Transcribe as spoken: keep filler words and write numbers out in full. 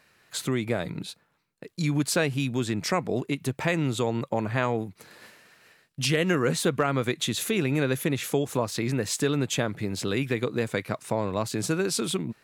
three games, you would say he was in trouble. It depends on, on how generous Abramovich is feeling. You know, they finished fourth last season. They're still in the Champions League. They got the F A Cup final last season. So there's some